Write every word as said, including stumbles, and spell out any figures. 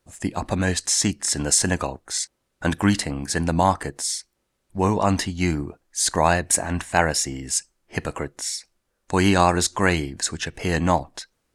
of the uppermost seats in the synagogues, and greetings in the markets. Woe unto you, scribes and Pharisees, hypocrites! For ye are as graves which appear not,